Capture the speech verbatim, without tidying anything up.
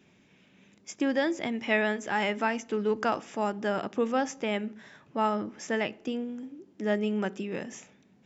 students and parents are advised to look out for the approval stamp while selecting learning materials